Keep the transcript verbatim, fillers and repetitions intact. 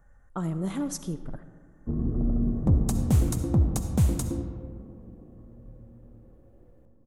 I am the housekeeper.